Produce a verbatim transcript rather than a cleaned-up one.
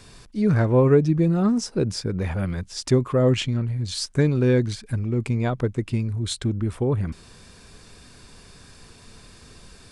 "You have already been answered," said the hermit, still crouching on his thin legs and looking up at the king who stood before him.